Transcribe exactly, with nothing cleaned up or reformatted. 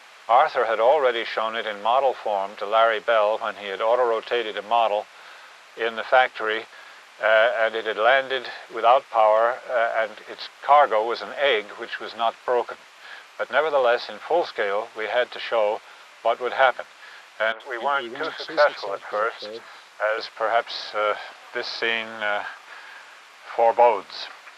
Arthur had already shown it in model form to Larry Bell when he had auto-rotated a model in the factory, uh, and it had landed without power, uh, and its cargo was an egg which was not broken. But nevertheless, in full scale, we had to show what would happen. And we weren't too successful at first, as perhaps uh, this scene uh, forebodes.